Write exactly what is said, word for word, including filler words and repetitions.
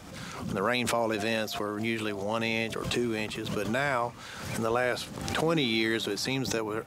The rainfall events were usually one inch or two inches, but now, in the last twenty years, it seems that we're,